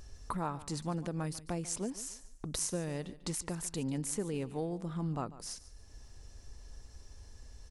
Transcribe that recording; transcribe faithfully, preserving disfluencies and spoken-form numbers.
Craft is one of the most baseless, absurd, disgusting and silly of all the humbugs.